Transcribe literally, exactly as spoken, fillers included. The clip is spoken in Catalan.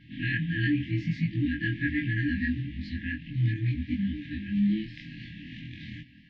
L'edifici situat al carrer de la Llum, Montserrat, número vint-i-nou.